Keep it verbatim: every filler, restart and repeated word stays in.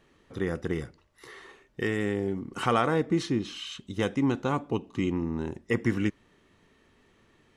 τρία τρία. Ε, χαλαρά επίσης γιατί μετά από την επιβλητική